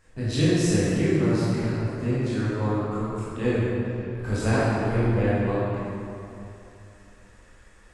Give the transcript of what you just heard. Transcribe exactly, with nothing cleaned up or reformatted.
And Jin said, "You must cut the things you're going to cook for dinner, because that will bring bad luck."